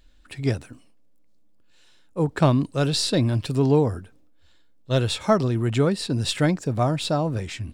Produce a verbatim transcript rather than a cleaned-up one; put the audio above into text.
together. O come, let us sing unto the Lord. Let us heartily rejoice in the strength of our salvation.